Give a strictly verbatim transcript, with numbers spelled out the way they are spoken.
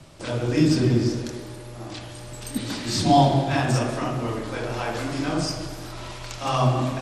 I believe to these, uh, these small pans up front where we play the high windy notes. Um,